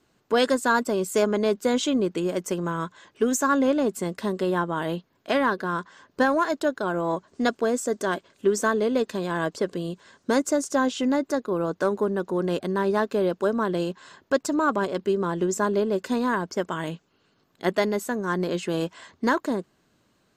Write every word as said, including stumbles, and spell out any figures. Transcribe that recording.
ပွဲကစားချိန်ဆယ်မိနစ်ကျန်ရှိနေတဲ့အချိန်မှာလူစားလဲလှယ်ခြင်းခံခဲ့ရပါတယ်။အဲ့ဒါကဘန်ဝတ်အတွက်ကတော့နှစ်ပွဲဆက်တိုက်လူစားလဲလှယ်ခံရတာဖြစ်ပြီး Manchester United ကိုတော့သုံးဂိုးနှစ်ဂိုးနဲ့အနိုင်ရခဲ့တဲ့ပွဲမှာလည်းပထမပိုင်းအပြီးမှာလူစားလဲလှယ်ခံရတာဖြစ်ပါတယ်။အသက်၂၅နှစ်အရွယ်နောက်ခံ